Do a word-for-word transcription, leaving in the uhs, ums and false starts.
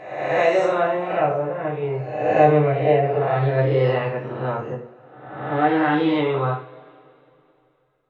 हमारी नानी ने भी